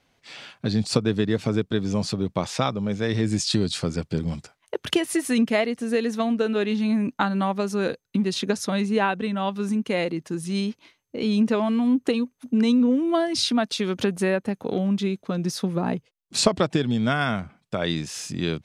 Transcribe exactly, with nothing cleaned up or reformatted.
A gente só deveria fazer previsão sobre o passado, mas é irresistível de fazer a pergunta. É porque esses inquéritos, eles vão dando origem a novas investigações e abrem novos inquéritos. E, e então eu não tenho nenhuma estimativa para dizer até onde e quando isso vai. Só para terminar, Thaís, e eu